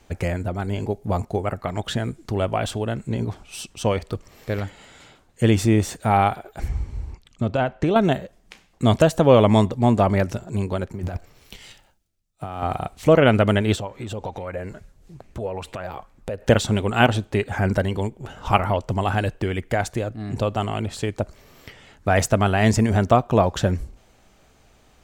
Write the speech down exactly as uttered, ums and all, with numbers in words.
jälkeen tämä niin kuin Vancouver Canucksien tulevaisuuden niin kuin soihtu. Kyllä. Eli siis ää, no tämä tilanne, no tästä voi olla monta, montaa mieltä, niin kuin, että mitä ää, Floridan tämmöinen iso, isokokoinen puolustaja Pettersson niin kuin ärsytti häntä niin kuin harhauttamalla hänet tyylikkäästi ja mm. tota noin, siitä väistämällä ensin yhden taklauksen